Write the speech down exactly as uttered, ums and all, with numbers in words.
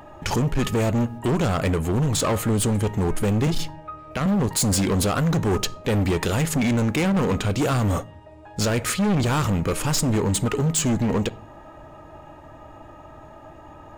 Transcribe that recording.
Trümpelt werden oder eine Wohnungsauflösung wird notwendig? Dann nutzen Sie unser Angebot, denn wir greifen Ihnen gerne unter die Arme. Seit vielen Jahren befassen wir uns mit Umzügen und